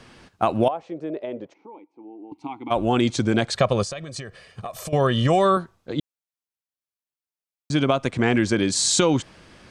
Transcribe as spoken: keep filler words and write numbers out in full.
Uh, Washington and Detroit. So we'll, we'll talk about one each of the next couple of segments here. Uh, for your, uh, is it about the Commanders that is so